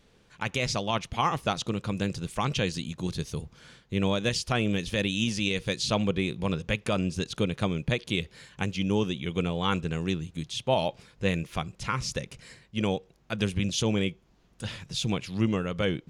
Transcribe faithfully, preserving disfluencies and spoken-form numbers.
I guess a large part of that's going to come down to the franchise that you go to, though. You know, at this time, it's very easy if it's somebody, one of the big guns that's going to come and pick you, and you know that you're going to land in a really good spot, then fantastic. You know, there's been so many, there's so much rumour about